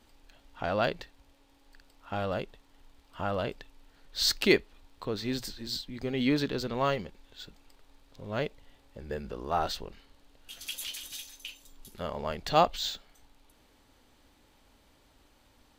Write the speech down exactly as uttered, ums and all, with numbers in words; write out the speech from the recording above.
highlight, highlight, highlight, skip, because he's, he's you're going to use it as an alignment. So alignment, and then the last one. Now align tops.